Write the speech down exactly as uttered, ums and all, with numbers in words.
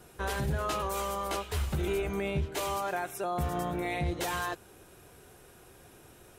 Y mi corazón ella